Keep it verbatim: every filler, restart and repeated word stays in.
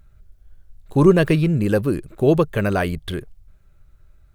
குறுநகையின் நிலவு கோபக் கனலாயிற்று.